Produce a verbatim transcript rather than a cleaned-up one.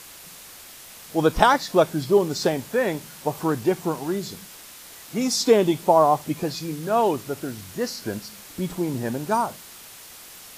Well, the tax collector is doing the same thing, but for a different reason. He's standing far off because he knows that there's distance between him and God.